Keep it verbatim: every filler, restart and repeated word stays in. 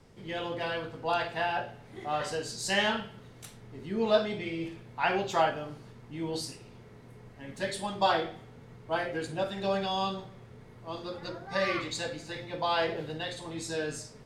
Yellow guy with the black hat uh, says, Sam, if you will let me be, I will try them. You will see. And he takes one bite, right? There's nothing going on on the, the page except he's taking a bite. And the next one he says,